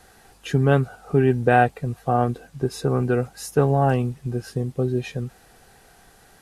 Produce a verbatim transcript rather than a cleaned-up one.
Two men hurried back and found the cylinder still lying in the same position.